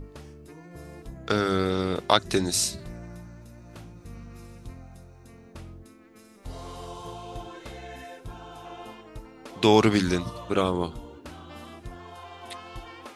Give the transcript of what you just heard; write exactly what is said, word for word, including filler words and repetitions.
Ee, Akdeniz. Doğru bildin. Bravo.